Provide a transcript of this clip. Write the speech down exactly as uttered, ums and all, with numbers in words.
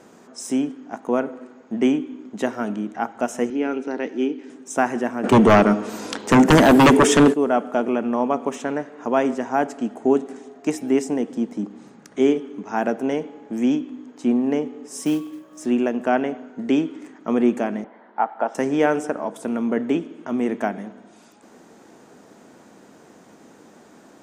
सी Akbar, D Jahangir. आपका सही answer है ए शाहजहां के द्वारा। चलते हैं अगले क्वेश्चन की ओर। आपका अगला नौवां क्वेश्चन है, हवाई जहाज की खोज किस देश ने की थी? ए भारत ने, बी चीन ने, सी श्रीलंका ने, डी अमेरिका ने। आपका सही answer option number D America ने।